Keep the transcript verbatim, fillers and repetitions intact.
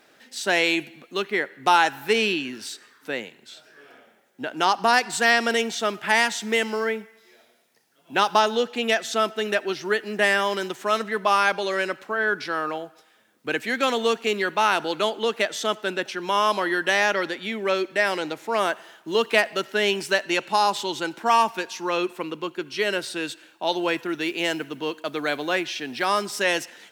saved, look here, by these things. N- not by examining some past memory, not by looking at something that was written down in the front of your Bible or in a prayer journal. But if you're going to look in your Bible, don't look at something that your mom or your dad or that you wrote down in the front. Look at the things that the apostles and prophets wrote from the book of Genesis all the way through the end of the book of the Revelation. John says,